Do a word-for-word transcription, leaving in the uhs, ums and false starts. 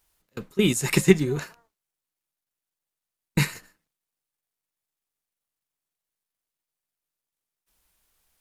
Uh, please continue.